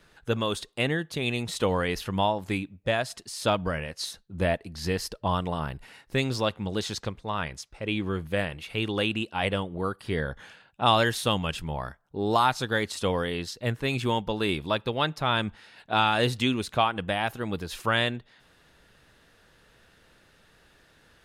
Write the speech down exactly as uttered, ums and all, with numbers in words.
the most entertaining stories from all of the best subreddits that exist online. Things like malicious compliance, petty revenge, hey lady, I don't work here. Oh, there's so much more. Lots of great stories and things you won't believe. Like the one time uh, this dude was caught in a bathroom with his friend.